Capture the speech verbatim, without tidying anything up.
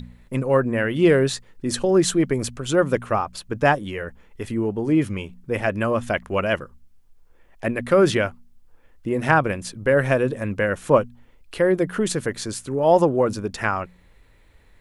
In ordinary years, these holy sweepings preserve the crops, but that year, if you will believe me, they had no effect whatever. At Nicosia, the inhabitants, bareheaded and barefoot, carried the crucifixes through all the wards of the town